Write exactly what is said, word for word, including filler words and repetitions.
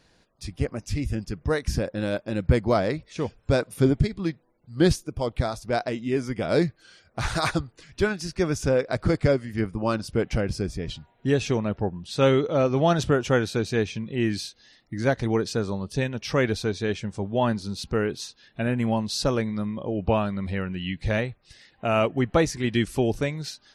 to get my teeth into Brexit in a in a big way. Sure. But for the people who missed the podcast about eight years ago, um, do you want to just give us a, a quick overview of the Wine and Spirit Trade Association? Yeah, sure, no problem. So uh, the Wine and Spirit Trade Association is exactly what it says on the tin, a trade association for wines and spirits and anyone selling them or buying them here in the U K. Uh, we basically do four things.